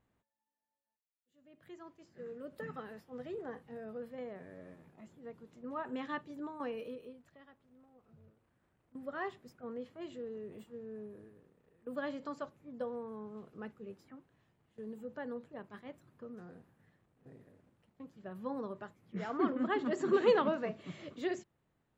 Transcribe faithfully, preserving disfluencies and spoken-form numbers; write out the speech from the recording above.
Je vais présenter l'auteur, Sandrine euh, Revet, euh, assise à côté de moi, mais rapidement et, et, et très rapidement euh, l'ouvrage, parce qu'en effet, je, je, l'ouvrage étant sorti dans ma collection, je ne veux pas non plus apparaître comme euh, euh, quelqu'un qui va vendre particulièrement l'ouvrage de Sandrine Revet. Je